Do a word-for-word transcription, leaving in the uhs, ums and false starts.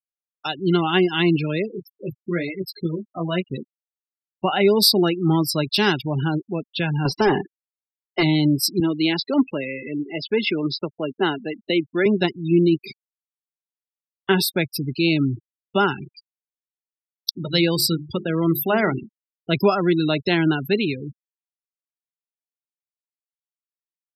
uh, you know, I, I enjoy it. It's, it's great. It's cool. I like it. But I also like mods like Jad, what, has, what Jad has that. And, you know, the Ask Gunplayer and S-Visual and stuff like that, they, they bring that unique aspect of the game back, but they also put their own flair on it. Like what I really like there in that video